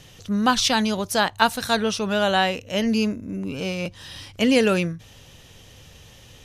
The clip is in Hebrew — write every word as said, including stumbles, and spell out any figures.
מה שאני רוצה, אף אחד לא שומר עליי, אין לי, אה, אין לי אלוהים.